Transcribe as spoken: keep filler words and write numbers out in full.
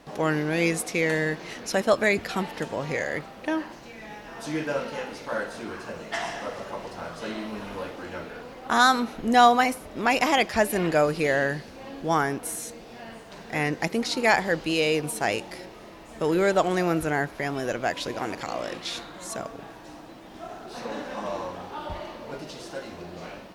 Born and raised here, so I felt very comfortable here. Yeah. So you had been on campus prior to attending a couple times, like even when you like were younger? Um, no, my my I had a cousin go here once, and I think she got her B A in psych, but we were the only ones in our family that have actually gone to college. So. So, um, what did you study when you were?